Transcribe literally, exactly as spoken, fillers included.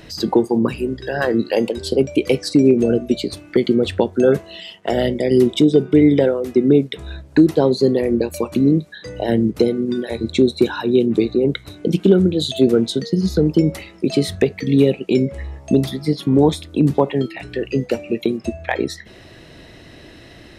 to go for Mahindra and, and I'll select the X U V model, which is pretty much popular, and I'll choose a build around the mid two thousand fourteen, and then I'll choose the high-end variant and the kilometers driven. So this is something which is peculiar in, means which is most important factor in calculating the price.